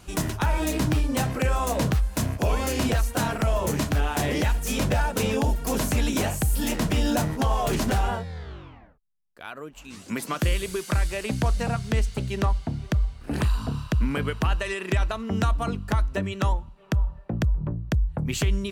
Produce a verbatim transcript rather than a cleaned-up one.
Ай, меня прёт, ой, осторожно, я тебя бы укусил, если было можно. Короче, мы смотрели бы про Гарри Поттера вместе кино. Мы бы падали рядом на пол, как домино. Мишень